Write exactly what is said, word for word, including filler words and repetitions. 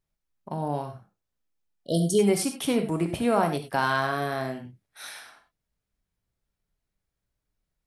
어, 엔진을 식힐 물이 필요하니까.